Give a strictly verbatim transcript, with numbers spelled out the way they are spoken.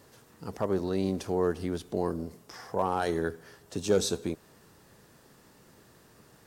I probably lean toward he was born prior to Joseph being